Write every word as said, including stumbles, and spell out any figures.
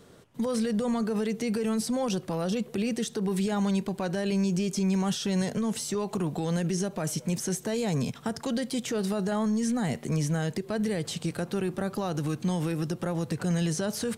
Возле дома, говорит Игорь, он сможет положить плиты, чтобы в яму не попадали ни дети, ни машины, но всю округу он обезопасить не в состоянии. Откуда течет вода, он не знает. Не знают и подрядчики, которые прокладывают новые водопровод и канализацию в